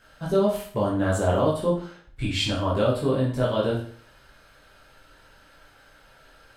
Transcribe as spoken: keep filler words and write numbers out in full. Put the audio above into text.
اهداف با نظرات و پیشنهادات و انتقادات